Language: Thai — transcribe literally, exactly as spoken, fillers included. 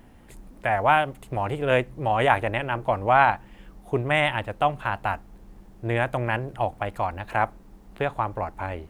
แต่ว่าหมอที่เลยหมออยากจะแนะนำก่อนว่าคุณแม่อาจจะต้องผ่าตัดเนื้อตรงนั้นออกไปก่อนนะครับเพื่อความปลอดภัย